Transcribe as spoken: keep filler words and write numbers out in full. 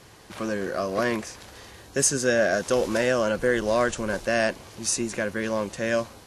for their uh, length. This is an adult male and a very large one at that. You see he's got a very long tail.